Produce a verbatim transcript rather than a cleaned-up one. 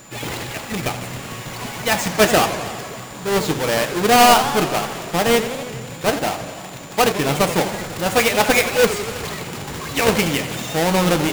いくか。いや、失敗したわ。どうしようこれ。裏取るか。バレ、バレたバレてなさそう。情け、情け。よし。よー、オッケー、オッケー。この裏切り。